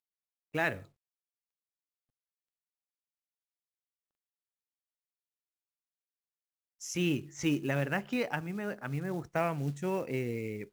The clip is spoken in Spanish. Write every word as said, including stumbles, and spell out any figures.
Claro. Sí, sí, la verdad es que a mí me, a mí me gustaba mucho, eh,